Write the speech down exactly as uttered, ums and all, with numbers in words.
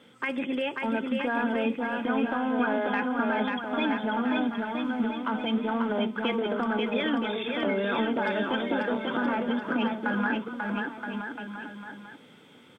À Grillet, on a plusieurs stations, dont euh, la fromage Saint-Guillaume, en Saint-Guillaume, près de Tourneuville. Euh, on est à la recherche de fromages principalement.